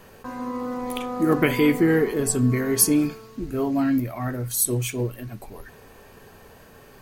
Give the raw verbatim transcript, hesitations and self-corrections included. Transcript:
Your behavior is embarrassing. Go learn the art of social intercourse.